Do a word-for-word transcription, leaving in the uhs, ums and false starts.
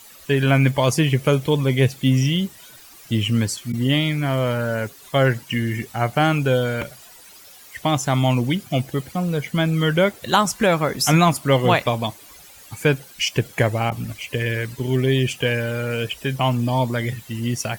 L'année passée, j'ai fait le tour de la Gaspésie, et je me souviens euh, proche du... Avant de... Je pense à Mont-Louis, on peut prendre le chemin de Murdoch. L'Anse-Pleureuse. Ah, l'Anse-Pleureuse, ouais. Pardon. En fait, j'étais plus capable. J'étais brûlé, j'étais j'étais dans le nord de la Gaspésie, ça